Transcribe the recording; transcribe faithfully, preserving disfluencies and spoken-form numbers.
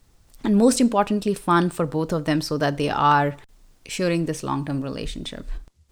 and most importantly, fun for both of them so that they are assuring this long-term relationship.